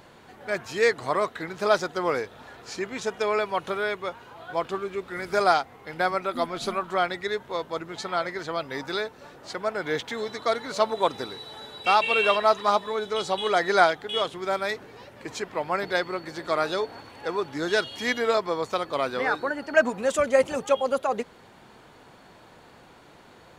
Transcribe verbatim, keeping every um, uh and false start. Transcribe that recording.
जी घर किणीला से सी भी से मठरे मठरू जो किणीला एनवायरमेंट कमिशनर ठू आणिक परमिशन आणिक से रेस्ट्री विधि करके सब करते तापर जगन्नाथ महाप्रभु जो सब लगिला कि असुविधा ना किसी प्रमाणी टाइप किसी करा जाऊ एवं दुई हजार तीन व्यवस्था करा जाऊ। भुवनेश्वर जाइए उच्च पदस्थ अधिक